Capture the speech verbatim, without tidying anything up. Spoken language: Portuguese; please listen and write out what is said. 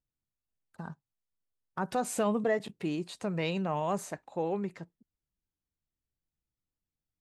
Tá. A atuação do Brad Pitt também, nossa, cômica.